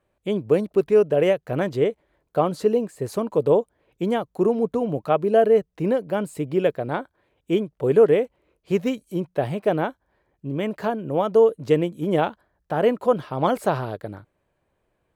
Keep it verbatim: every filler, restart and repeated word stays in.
ᱤᱧ ᱵᱟᱹᱧ ᱯᱟᱹᱛᱭᱟᱹᱣ ᱫᱟᱲᱮᱭᱟᱜ ᱠᱟᱱᱟ ᱡᱮ ᱠᱟᱣᱩᱱᱥᱮᱞᱤᱝ ᱥᱮᱥᱚᱱ ᱠᱚᱫᱚ ᱤᱧᱟᱹᱜ ᱠᱩᱨᱩᱢᱩᱴᱩ ᱢᱩᱠᱟᱹᱵᱤᱞᱟᱹ ᱨᱮ ᱛᱤᱱᱟᱹᱜ ᱜᱟᱱ ᱥᱤᱜᱤᱞ ᱟᱠᱟᱱᱟ ᱾ ᱤᱧ ᱯᱳᱭᱞᱳᱨᱮ ᱦᱤᱸᱫᱤᱡ ᱤᱧ ᱛᱟᱦᱮᱸ ᱠᱟᱱᱟ, ᱢᱮᱱᱠᱷᱟᱱ ᱱᱚᱶᱟ ᱫᱚ ᱡᱟᱹᱱᱤᱡ ᱤᱧᱟᱹᱜ ᱛᱟᱨᱮᱱ ᱠᱷᱚᱱ ᱦᱟᱢᱟᱞ ᱥᱟᱦᱟ ᱟᱠᱟᱱᱟ ᱾